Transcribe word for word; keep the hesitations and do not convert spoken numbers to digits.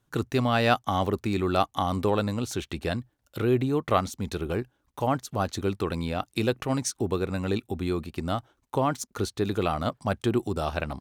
കൃത്യമായ ആവൃത്തിയിലുള്ള ആന്ദോളനങ്ങൾ സൃഷ്ടിക്കാൻ radio ട്രാൻസ്മിറ്ററുകൾ, quartz വാച്ചുകൾ തുടങ്ങിയ ഇലക്ട്രോണിക്സ് ഉപകരണങ്ങളിൽ ഉപയോഗിക്കുന്ന ക്വാർട്സ് ക്രിസ്റ്റലുകളാണ് മറ്റൊരു ഉദാഹരണം.